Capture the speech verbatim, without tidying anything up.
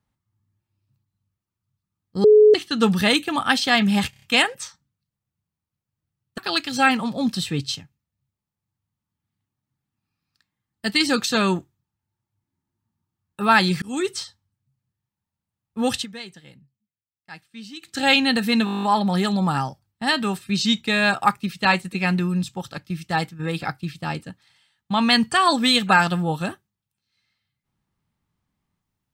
Lastig te doorbreken, maar als jij hem herkent, makkelijker zijn om om te switchen. Het is ook zo, waar je groeit, word je beter in. Kijk, fysiek trainen, dat vinden we allemaal heel normaal. He, door fysieke activiteiten te gaan doen, sportactiviteiten, beweegactiviteiten. Maar mentaal weerbaarder worden,